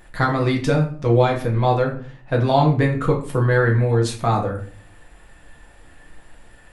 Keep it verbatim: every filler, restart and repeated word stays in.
Carmelita, the wife and mother, had long been cook for Mary Moore's father.